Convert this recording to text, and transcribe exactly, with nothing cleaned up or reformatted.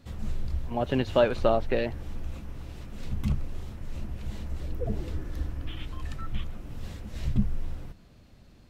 I'm watching his fight with Sasuke.